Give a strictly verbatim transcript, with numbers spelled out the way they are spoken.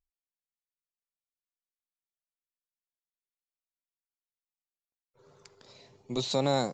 بص انا